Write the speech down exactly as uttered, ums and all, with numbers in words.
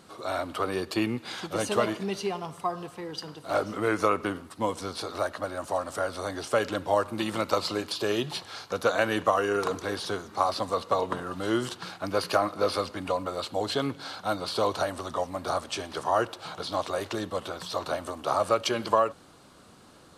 Um, twenty eighteen. So the Select Committee on Foreign Affairs and Defence. Um, maybe that would be moved to the Select Committee on Foreign Affairs. I think it's vitally important, even at that late stage, that any barrier in place to passing of this bill be removed. And this, can, this has been done by this motion. And there's still time for the government to have a change of heart. It's not likely, but it's still time for them to have that change of heart.